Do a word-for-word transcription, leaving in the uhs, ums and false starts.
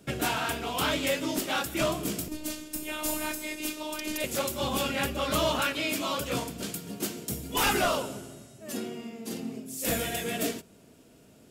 No hay educación. Y ahora que digo y le echo cojones a todos los ánimos yo. ¡Pueblo! Se ve, ve, ve.